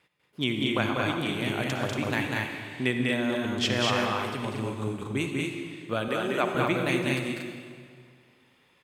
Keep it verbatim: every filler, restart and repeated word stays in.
nhiều nhiều bài học ý nghĩa ở trong bài viết này, nên mình share lại cho mọi người cùng được biết biết. Và nếu đọc bài viết này thì